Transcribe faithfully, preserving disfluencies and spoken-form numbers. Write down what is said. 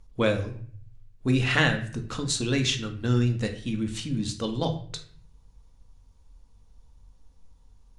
Well, we have the consolation of knowing that he refused the lot.